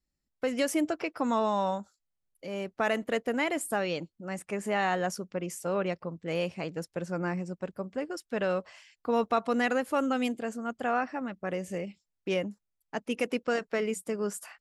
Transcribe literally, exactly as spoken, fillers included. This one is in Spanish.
Pues yo siento que como eh, para entretener está bien, no es que sea la super historia compleja y los personajes súper complejos, pero como para poner de fondo mientras uno trabaja me parece bien. ¿A ti qué tipo de pelis te gusta?